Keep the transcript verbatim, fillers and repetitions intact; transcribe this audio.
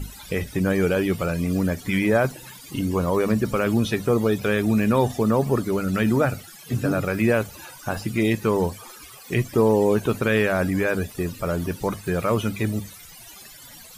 este, no hay horario para ninguna actividad, y bueno, obviamente para algún sector puede traer algún enojo, ¿no? Porque bueno, no hay lugar, esta es la realidad, así que esto esto esto trae a aliviar este, para el deporte de Rawson, que es muy